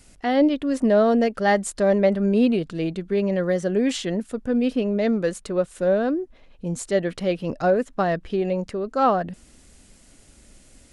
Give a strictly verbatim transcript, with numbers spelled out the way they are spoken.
And it was known that Gladstone meant immediately to bring in a resolution for permitting members to affirm, instead of taking oath by appealing to a god.